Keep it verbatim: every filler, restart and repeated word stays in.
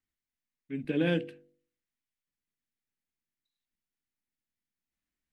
من ثلاثة.